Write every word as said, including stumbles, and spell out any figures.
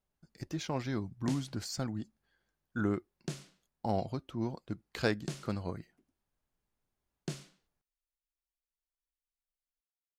est échangé aux Blues de Saint-Louis le en retour de Craig Conroy.